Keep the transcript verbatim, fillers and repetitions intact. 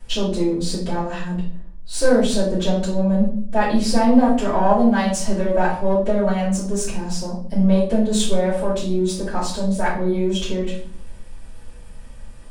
She'll do, said Galahad. Sir, said the gentlewoman, that ye send after all the knights hither that hold their lands of this castle, and make them to swear for to use the customs that were used here